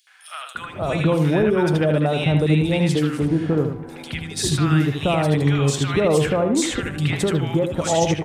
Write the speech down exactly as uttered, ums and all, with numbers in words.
uh, going way over that amount of time, but in the end, they, they did sort of give you the sign and you know to go. So I need to sort of get to all the